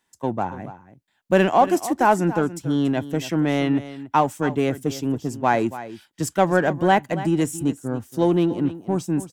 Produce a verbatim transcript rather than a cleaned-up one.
go by. But in August two thousand thirteen, a fisherman out for a day of fishing with his wife discovered a black Adidas sneaker floating in Corson's